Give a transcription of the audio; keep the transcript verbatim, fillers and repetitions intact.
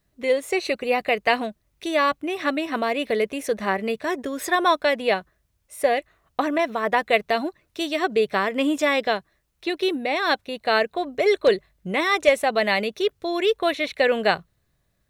दिल से शुक्रिया करता हूँ कि आपने हमें हमारी गलती सुधारने का दूसरा मौका दिया, सर और मैं वादा करता हूँ कि यह बेकार नहीं जाएगा, क्योंकि मैं आपकी कार को बिलकुल नया जैसा बनाने की पूरी कोशिश करूँगा।